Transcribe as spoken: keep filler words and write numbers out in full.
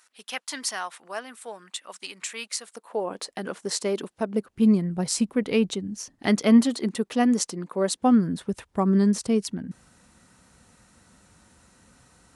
He kept himself well informed of the intrigues of the court and of the state of public opinion by secret agents, and entered into clandestine correspondence with prominent statesmen.